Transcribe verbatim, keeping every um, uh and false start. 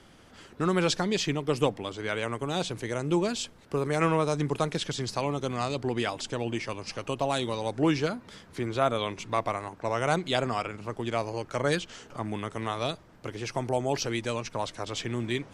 No només es canvia, sinó que es doble. És a dir, ara hi ha una canonada, se'n ficaran dues, però també hi ha una novetat important que és que s'instal·la una canonada de pluvials. Què vol dir això? Doncs que tota l'aigua de la pluja fins ara doncs, va parant al clavegueram i ara no, ara es recollirà dels carrers amb una canonada, perquè si es com plou molt s'evita doncs, que les cases s'inundin